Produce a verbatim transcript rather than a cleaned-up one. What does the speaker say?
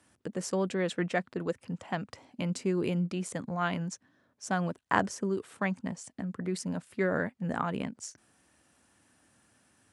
but the soldier is rejected with contempt in two indecent lines, sung with absolute frankness and producing a furor in the audience.